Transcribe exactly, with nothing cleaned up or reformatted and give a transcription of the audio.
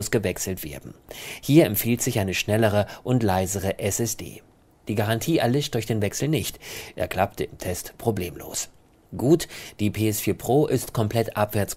gewechselt werden. Hier empfiehlt sich eine schnellere und leisere S S D. Die Garantie erlischt durch den Wechsel nicht. Er klappte im Test problemlos. Gut, die P S vier Pro ist komplett abwärts